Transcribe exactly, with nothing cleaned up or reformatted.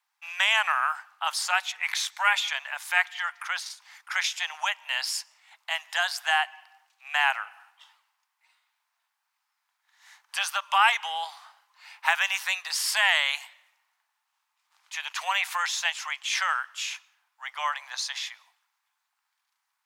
manner of such expression affect your Chris, Christian witness, and does that matter? Does the Bible have anything to say to the twenty-first century church regarding this issue?